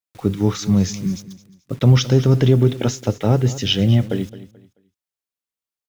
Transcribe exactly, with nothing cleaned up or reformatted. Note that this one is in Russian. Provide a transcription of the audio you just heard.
такую двусмысленность, потому что этого требует простота достижения политических целей.